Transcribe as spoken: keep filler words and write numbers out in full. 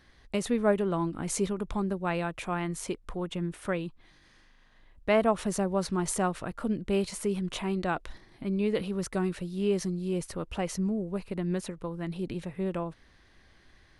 As we rode along, I settled upon the way I'd try and set poor Jim free. Bad off as I was myself, I couldn't bear to see him chained up, and knew that he was going for years and years to a place more wicked and miserable than he'd ever heard of.